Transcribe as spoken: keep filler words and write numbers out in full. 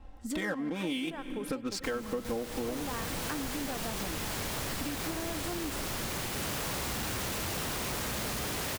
Dear me, said the Scarecrow dolefully.